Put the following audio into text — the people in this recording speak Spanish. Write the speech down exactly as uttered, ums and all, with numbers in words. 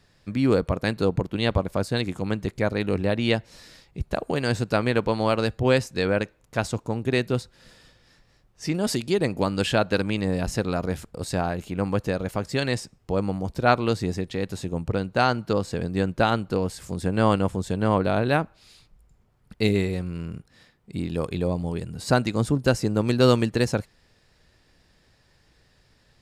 en vivo, departamento de oportunidad para refaccionar y que comente qué arreglos le haría. Está bueno, eso también lo podemos ver después, de ver casos concretos. Si no, si quieren, cuando ya termine de hacer la ref, o sea, el quilombo este de refacciones, podemos mostrarlos y decir, che, esto se compró en tanto, se vendió en tanto, funcionó, no funcionó, bla, bla, bla. Eh, y, lo, y lo vamos viendo. Santi consulta si en dos mil dos dos mil tres